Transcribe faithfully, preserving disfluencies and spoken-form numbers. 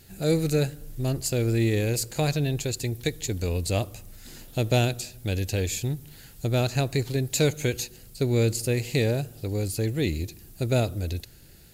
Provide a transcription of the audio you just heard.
Over the months, over the years, quite an interesting picture builds up about meditation, about how people interpret the words they hear, the words they read about meditation.